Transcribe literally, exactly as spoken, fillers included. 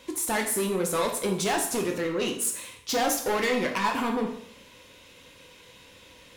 Start seeing results in just two to three weeks. Just order your at-home